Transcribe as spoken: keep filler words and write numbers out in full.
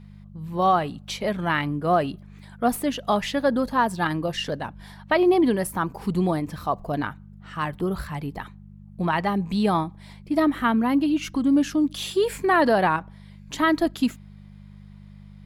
وای چه رنگایی. راستش عاشق دو تا از رنگاش شدم ولی نمیدونستم کدومو انتخاب کنم. هر دو رو خریدم. اومدم بیام دیدم همرنگ هیچ کدومشون کیف ندارم. چند تا کیف